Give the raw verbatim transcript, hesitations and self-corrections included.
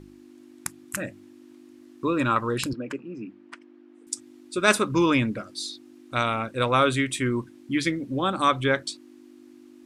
Hey, Boolean operations make it easy. So that's what Boolean does. Uh, it allows you to, using one object,